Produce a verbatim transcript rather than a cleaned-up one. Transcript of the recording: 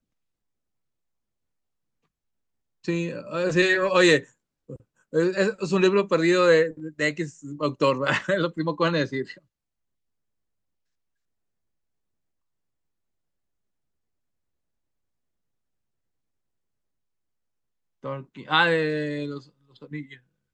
Sí, o- sí, oye, es, es un libro perdido de, de X autor, ¿verdad? Es lo primero que van a decir. Tolkien. Ah, de los, los anillos.